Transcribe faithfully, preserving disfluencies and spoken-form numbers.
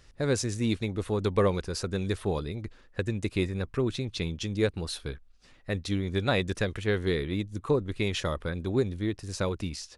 Ever since the evening before the barometer suddenly falling had indicated an approaching change in the atmosphere, and during the night the temperature varied, the cold became sharper and the wind veered to the southeast.